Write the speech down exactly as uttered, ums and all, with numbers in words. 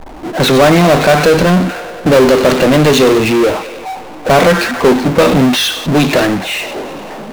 Es guanya la càtedra del Departament de Geologia, càrrec que ocupa uns vuit anys.